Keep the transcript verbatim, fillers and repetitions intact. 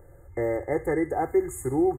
اتى ريد ابل ثرو